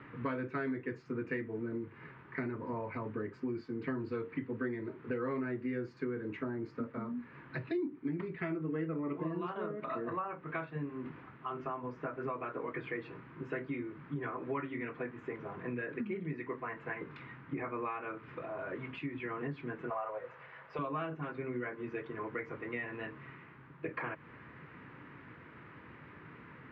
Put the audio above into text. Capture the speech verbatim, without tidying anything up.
by the time it gets to the table, then kind of all hell breaks loose in terms of people bringing their own ideas to it and trying stuff mm-hmm. out. I think maybe kind of the way that a lot of well, bands a lot of work, uh, a lot of percussion ensemble stuff is all about the orchestration. It's like you, you know, what are you going to play these things on? And the the cage music we're playing tonight, you have a lot of uh, you choose your own instruments in a lot of ways. So a lot of times when we write music, you know, we'll bring something in and then the kind of